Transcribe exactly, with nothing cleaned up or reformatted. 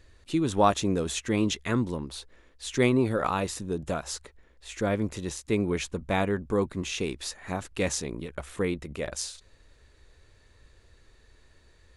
She was watching those strange emblems, straining her eyes through the dusk, striving to distinguish the battered, broken shapes, half guessing yet afraid to guess.